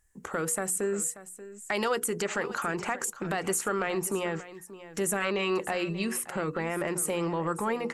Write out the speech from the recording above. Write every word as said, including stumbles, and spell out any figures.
processes. I know it's a different context, but this reminds me of designing a youth program and saying, well, we're going to